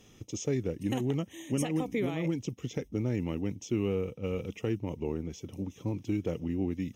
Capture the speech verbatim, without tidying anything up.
to say that. You know, when I when, I went, when I went to protect the name, I went to a, a, a trademark lawyer and they said, "Oh, we can't do that. We already